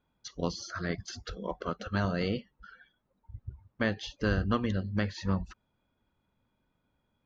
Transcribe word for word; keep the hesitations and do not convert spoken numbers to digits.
was selected to optimally match the nominal maximum.